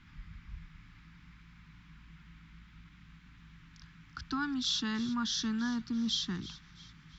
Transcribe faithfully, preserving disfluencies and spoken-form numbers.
кто мишель машина это мишель